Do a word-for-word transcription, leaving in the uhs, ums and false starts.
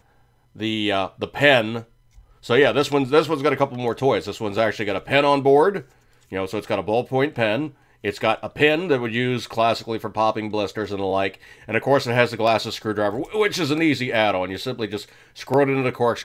the uh, the pen. So yeah, this one's this one's got a couple more toys. This one's actually got a pen on board, you know, so it's got a ballpoint pen. It's got a pin that would use classically for popping blisters and the like, and of course it has the glasses screwdriver, which is an easy add-on. You simply just screw it into the corkscrew